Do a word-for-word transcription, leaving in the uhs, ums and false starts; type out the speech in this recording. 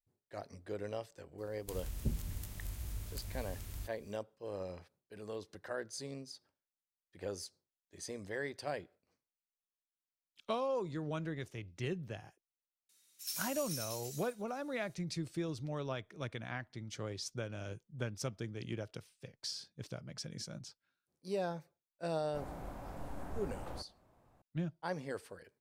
gotten good enough that we're able to just kind of tighten up a bit of those Picard scenes because they seem very tight. Oh, you're wondering if they did that. I don't know. What what I'm reacting to feels more like like an acting choice than a than something that you'd have to fix, if that makes any sense. Yeah. Uh, who knows? Yeah. I'm here for it.